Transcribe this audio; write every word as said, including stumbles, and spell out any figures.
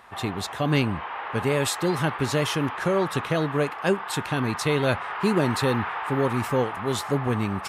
But he was coming. But Ayr still had possession, curled to Kelbrick, out to Cammy Taylor. He went in for what he thought was the winning